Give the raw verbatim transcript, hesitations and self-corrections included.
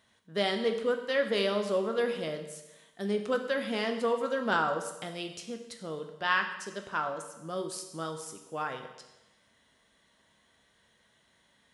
Then they put their veils over their heads, and they put their hands over their mouths, and they tiptoed back to the palace most mousy quiet.